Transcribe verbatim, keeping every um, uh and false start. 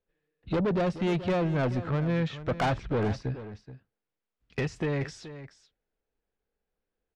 یا به دست یکی از نزدیکانش به قتل برسه. استکس